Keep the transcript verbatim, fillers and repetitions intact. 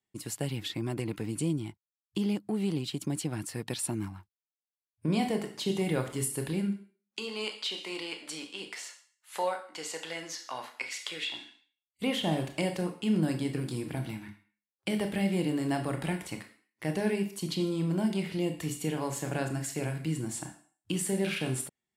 устаревшие модели поведения или увеличить мотивацию персонала. Метод четырех дисциплин или четыре ди икс – Four Disciplines of Execution – решают эту и многие другие проблемы. Это проверенный набор практик, который в течение многих лет тестировался в разных сферах бизнеса и совершенствовался